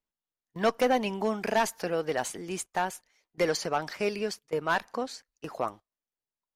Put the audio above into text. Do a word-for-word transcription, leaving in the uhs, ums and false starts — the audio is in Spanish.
No queda ningún rastro de las listas de los evangelios de Marcos y Juan.